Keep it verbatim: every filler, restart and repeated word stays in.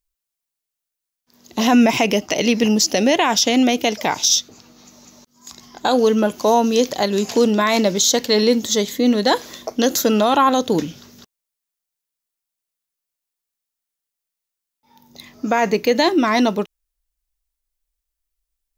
اهم حاجة التقليب المستمر عشان ما يكلكعش. اول ما القوام يتقل ويكون معانا بالشكل اللي انتوا شايفينه ده نطفي النار على طول. بعد كده معانا